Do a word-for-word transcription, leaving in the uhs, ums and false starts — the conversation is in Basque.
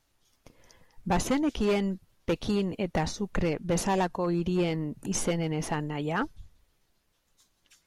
Bazenekien Pekin eta Sucre bezalako hirien izenen esanahia?